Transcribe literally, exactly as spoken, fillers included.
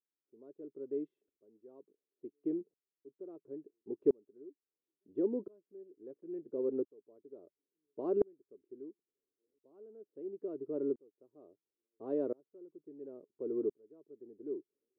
హిమాచల్ ప్రదేశ్, పంజాబ్, సిక్కిం, ఉత్తరాఖండ్ ముఖ్యమంత్రులు, జమ్మూ కాశ్మీర్ లెఫ్టినెంట్ గవర్నర్తో పాటుగా పార్లమెంటు సభ్యులు, పాలన సైనిక అధికారులతో సహా ఆయా రాష్ట్రాలకు చెందిన పలువురు ప్రజాప్రతినిధులు